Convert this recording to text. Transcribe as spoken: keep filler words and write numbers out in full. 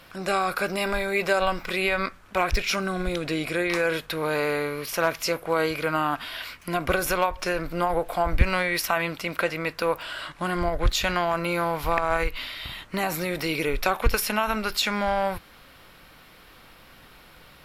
da kad nemaju idealan prijem praktično ne umeju da igraju, jer to je selekcija koja igra na, na brze lopte, mnogo kombinuju i samim tim kad im je to onemogućeno, oni ovaj, ne znaju da igraju. Tako da se nadam da ćemo